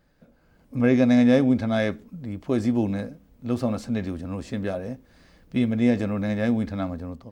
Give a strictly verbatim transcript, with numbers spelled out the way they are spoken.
American နိုင်ငံရေးဝန်ထမ်းရဲ့ဒီဖွဲ့စည်းပုံနဲ့လှုပ်ဆောင်တဲ့စနစ်တွေကိုကျွန်တော်တို့ရှင်းပြတယ်ပြီးမနေ့ကကျွန်တော်နိုင်ငံရေးဝန်ထမ်းမှာကျွန်တော်